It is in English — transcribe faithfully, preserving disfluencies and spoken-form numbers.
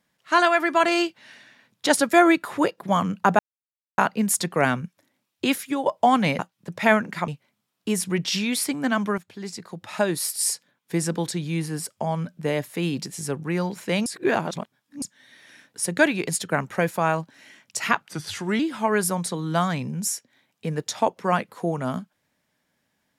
Hello, everybody. Just a very quick one about, about Instagram. If you're on it, the parent company is reducing the number of political posts visible to users on their feed. This is a real thing. So go to your Instagram profile, tap the three horizontal lines in the top right corner,